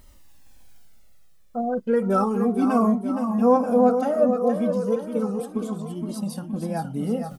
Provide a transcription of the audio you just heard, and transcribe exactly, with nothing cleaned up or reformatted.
Ah, que legal, eu não vi não. Eu, eu até ouvi dizer que tem alguns cursos de licenciatura E A D,